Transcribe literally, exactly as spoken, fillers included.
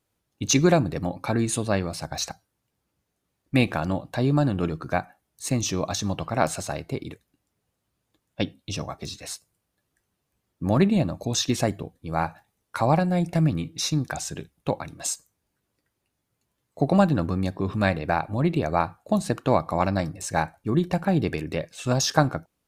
いちグラム でも軽い素材を探した。メーカーのたゆまぬ努力が選手を足元から支えている。はい、以上が記事です。モレリアの公式サイトには、変わらないために進化するとあります。ここまでの文脈を踏まえれば、モレリアはコンセプトは変わらないんですが、より高いレベルで素足感覚